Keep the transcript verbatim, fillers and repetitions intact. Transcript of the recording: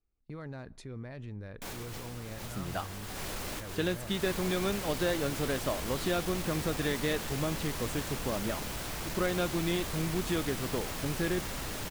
있습니다. 젤렌스키 대통령은 어제 연설에서 러시아군 병사들에게 도망칠 것을 촉구하며 우크라이나군이 동부 지역에서도 공세를